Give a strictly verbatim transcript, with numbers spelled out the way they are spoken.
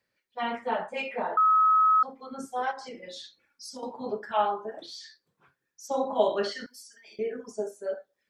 Plankton tekrar. Topunu sağa çevir. Sol kolu kaldır. Sol kol başın üstüne ileri uzasın.